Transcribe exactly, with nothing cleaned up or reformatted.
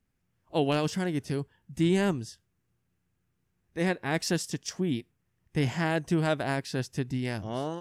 Oh, what I was trying to get to, D Ms. They had access to tweet. They had to have access to D Ms.